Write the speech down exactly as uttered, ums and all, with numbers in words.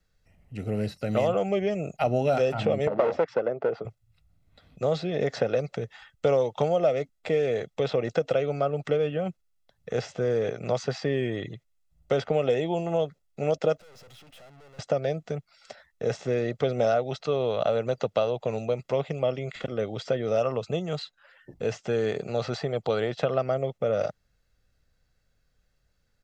Yo creo que eso también no, no, muy bien. aboga De hecho, a a mí mi me favor. parece excelente eso. No, sí, excelente. Pero ¿cómo la ve que pues ahorita traigo mal un plebe yo? Este, no sé si, pues como le digo, uno, uno trata de hacer su chamba honestamente. Este, y pues me da gusto haberme topado con un buen prójimo, alguien que le gusta ayudar a los niños. Este, no sé si me podría echar la mano para